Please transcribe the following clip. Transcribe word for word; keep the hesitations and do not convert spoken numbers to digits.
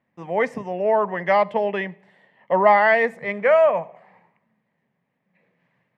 The voice of the Lord when God told him, "Arise and go."